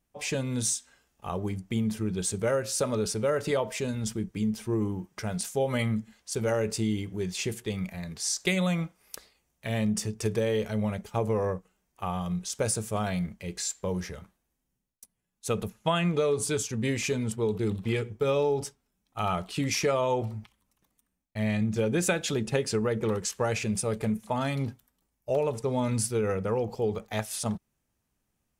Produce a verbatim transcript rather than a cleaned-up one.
options. Uh, we've been through the severity, some of the severity options. We've been through transforming severity with shifting and scaling. And today I want to cover um, specifying exposure. So to find those distributions, we'll do build uh, qshow. And uh, this actually takes a regular expression, so I can find all of the ones that are, they're all called F something.